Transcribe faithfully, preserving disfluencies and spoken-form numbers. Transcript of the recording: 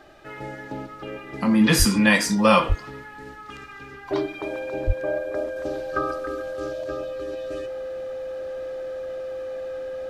I mean, this is next level.